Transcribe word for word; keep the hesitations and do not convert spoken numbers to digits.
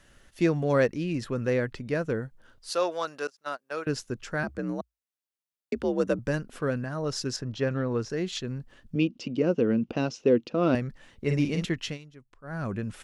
feel more at ease when they are together, so one does not notice the trap in life. People with a bent for analysis and generalization meet together and pass their time in the interchange of proud and